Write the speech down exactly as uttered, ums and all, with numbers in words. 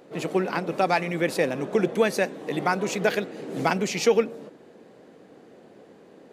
مش نقول عنده طابع اليونيفرسال، لانه كل التوانسه اللي ما عندوش يدخل اللي ما عندوش شغل